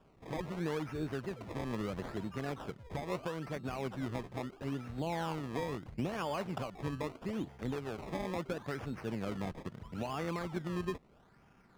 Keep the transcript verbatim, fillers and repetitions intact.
Buzzing noises, or just generally have a shitty connection. Telephone technology has come a long way. Now I can talk Timbuktu, and it will call out that person sitting out next to me. Why am I giving you this